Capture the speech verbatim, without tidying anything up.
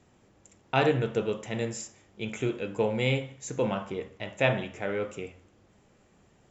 other notable tenants include a gourmet supermarket and family karaoke